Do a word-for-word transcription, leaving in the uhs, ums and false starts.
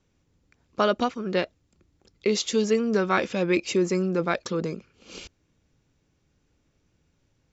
But apart from that, it's choosing the right fabric, choosing the right clothing.